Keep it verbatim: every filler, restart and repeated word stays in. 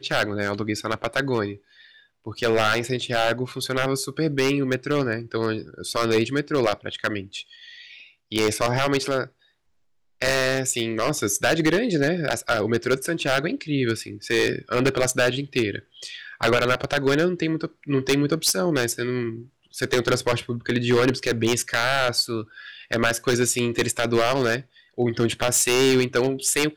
Santiago, né? Eu aluguei só na Patagônia. Porque lá em Santiago funcionava super bem o metrô, né? Então eu só andei de metrô lá, praticamente. E aí só realmente lá... É, assim, nossa, cidade grande, né? A, a, o metrô de Santiago é incrível, assim. Você anda pela cidade inteira. Agora, na Patagônia não tem muita, não tem muita opção, né? Você, não, você tem o transporte público ali de ônibus, que é bem escasso. É mais coisa, assim, interestadual, né? Ou então de passeio. Então, sem o,